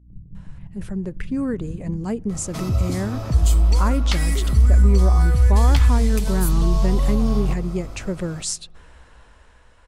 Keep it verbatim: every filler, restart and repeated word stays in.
And from the purity and lightness of the air, I judged that we were on far higher ground than any we had yet traversed.